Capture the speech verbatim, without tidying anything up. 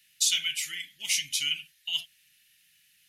Cemetery, Washington,